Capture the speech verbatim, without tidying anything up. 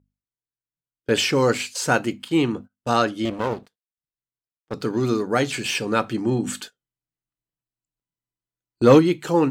Beshorsh tzadikim bal yimot, but the root of the righteous shall not be moved. Lo yikon